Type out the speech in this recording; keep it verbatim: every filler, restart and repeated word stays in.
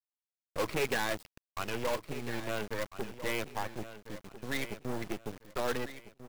Okay, guys, I know y'all came in another episode today of Five Six Three before we get things started.